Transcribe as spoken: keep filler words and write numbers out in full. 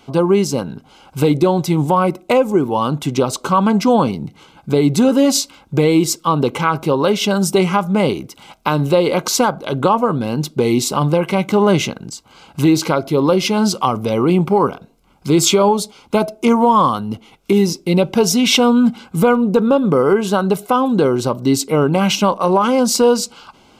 The reason: they don't invite everyone to just come and join. They do this based on the calculations they have made, and they accept a government based on their calculations. These calculations are very important. This shows that Iran is in a position where the members and the founders of these international alliances